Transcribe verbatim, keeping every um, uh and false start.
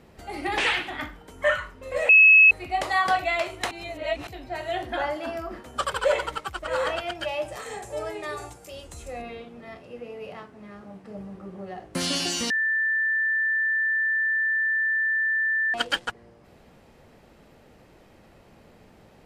Sikat na ako guys sa YouTube channel na. Baliw. So ayun guys, ang unang feature na i-react na akong kayo magugulat.